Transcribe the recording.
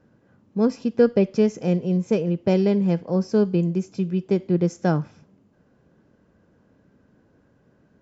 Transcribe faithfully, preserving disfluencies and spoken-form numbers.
mosquito patches and insect repellent have also been distributed to the staff